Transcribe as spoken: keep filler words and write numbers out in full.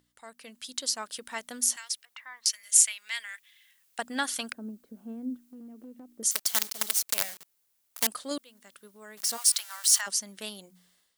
Parker and Peters occupied themselves by turns in the same manner, but nothing coming to hand, we now gave up this attempt in despair, concluding that we were exhausting ourselves in vain.